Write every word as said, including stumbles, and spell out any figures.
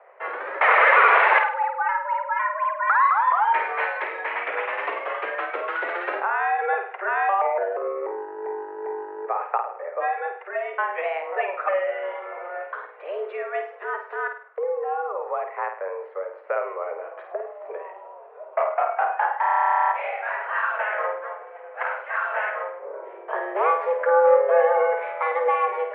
Dangerous pastime. You know what happens when someone upsets me. A magical